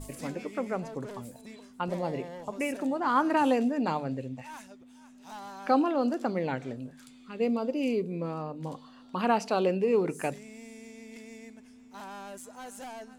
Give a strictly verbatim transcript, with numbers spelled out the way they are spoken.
ஃபண்டுக்கு programs கொடுப்பாங்க அந்த மாதிரி. அப்படி இருக்கும்போது ஆந்திராவிலேருந்து நான் வந்திருந்தேன், கமல் வந்து தமிழ்நாட்டிலேருந்து, அதே மாதிரி ம மகாராஷ்டிராலேருந்து ஒரு கத்